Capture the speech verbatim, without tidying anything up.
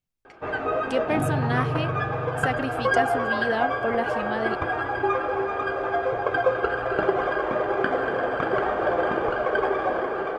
¿Qué personaje sacrifica su vida por la gema del...